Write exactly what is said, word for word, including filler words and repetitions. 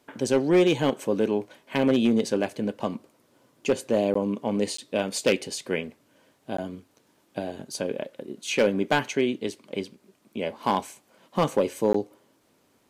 there's a really helpful little how many units are left in the pump just there on, on this um, status screen. Um, uh, so it's showing me battery is, is you know half halfway full,